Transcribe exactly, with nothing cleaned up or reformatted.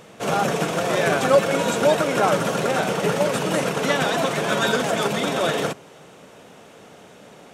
Yeah. Do you not think it's wobbly though? Yeah. It was, wasn't it? Yeah, I thought, am I losing on me? Like?